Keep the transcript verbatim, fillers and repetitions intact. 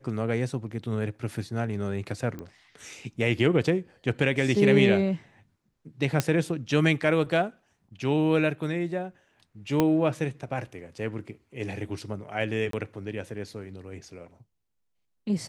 no hagáis eso porque tú no eres profesional y no tenés que hacerlo. Y ahí quedó, ¿cachai? Yo esperaba que él sí. dijera, mira, deja hacer eso, yo me encargo acá, yo voy a hablar con ella, yo voy a hacer esta parte, ¿cachai? Porque él es recurso humano, a él le correspondería hacer eso y no lo hizo, la verdad. Exacto.